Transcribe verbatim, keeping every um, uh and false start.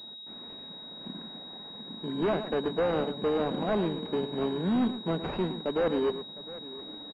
Я, когда была маленькой, мне Максим подарил.